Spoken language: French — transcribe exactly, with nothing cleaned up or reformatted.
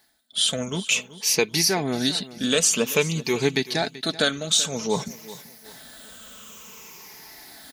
Son look, sa bizarrerie laissent la famille de Rebecca totalement sans voix.